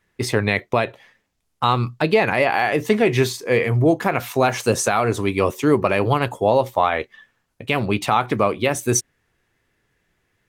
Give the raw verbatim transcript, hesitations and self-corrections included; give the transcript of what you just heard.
here, Nick. But um, again, I, I think I just, and we'll kind of flesh this out as we go through, but I want to qualify. Again, we talked about, yes, this